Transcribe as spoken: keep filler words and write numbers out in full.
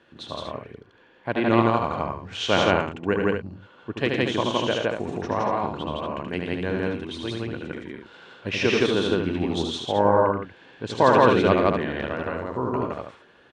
Had he not sound written, we're taking some step for trial comes on, making know that he was thinking of you. I should have said that he was hard, as hard as any other man that I've ever heard of.